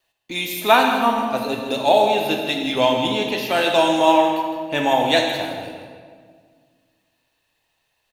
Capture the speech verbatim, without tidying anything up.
ایسلند هم از ادعای ضد ایرانی کشور دانمارک حمایت کرده.